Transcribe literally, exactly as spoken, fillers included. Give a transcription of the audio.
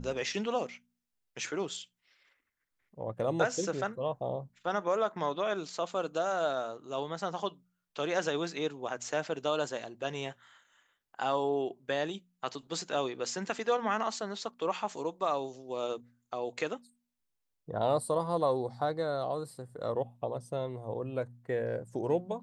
ده ب عشرين دولار، مش فلوس. هو كلام بس منطقي فانا الصراحة اه. فانا بقول لك موضوع السفر ده، لو مثلا تاخد طريقه زي ويز اير وهتسافر دوله زي البانيا او بالي هتتبسط قوي. بس انت في دول معينه اصلا نفسك تروحها في اوروبا او او كده؟ يعني أنا الصراحة لو حاجة عاوز أسافر- أروحها مثلا هقول لك آه، في أوروبا.